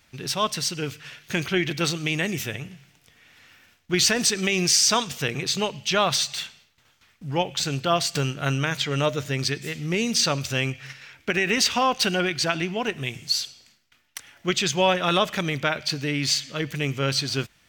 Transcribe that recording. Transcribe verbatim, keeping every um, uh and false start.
It's hard to sort of conclude it doesn't mean anything. We sense it means something. It's not just rocks and dust and, and matter and other things. It, it means something, but it is hard to know exactly what it means, which is why I love coming back to these opening verses of